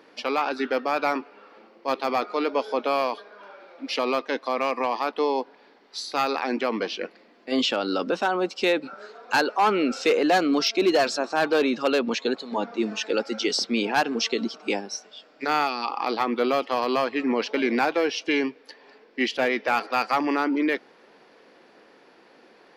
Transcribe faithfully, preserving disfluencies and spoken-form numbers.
انشالله از این به بعدم با توکل به خدا انشالله که کارا راحت و سهل انجام بشه انشالله. بفرمایید که الان فعلا مشکلی در سفر دارید؟ حالا مشکلات مادی، مشکلات جسمی، هر مشکلی که دیگه هستش؟ نه الحمدلله تا حالا هیچ مشکلی نداشتیم. بیشتری دغدغه‌مون هم اینه